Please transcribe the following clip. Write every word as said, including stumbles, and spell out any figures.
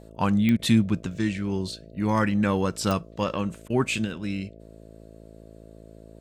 on YouTube with the visuals, you already know what's up. But unfortunately,